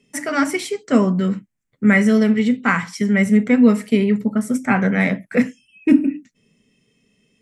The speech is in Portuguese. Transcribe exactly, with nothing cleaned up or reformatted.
Acho que eu não assisti todo, mas eu lembro de partes, mas me pegou, fiquei um pouco assustada na época.